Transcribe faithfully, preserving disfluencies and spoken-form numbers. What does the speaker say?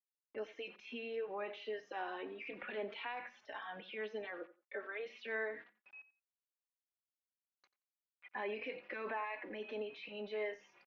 You'll see T, which is uh, you can put in text. Um, here's an er eraser. Uh, you could go back, make any changes.